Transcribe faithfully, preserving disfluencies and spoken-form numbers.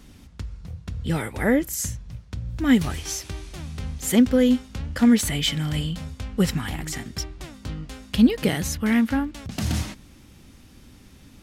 Your words, my voice. Simply, conversationally, with my accent. Can you guess where I'm from?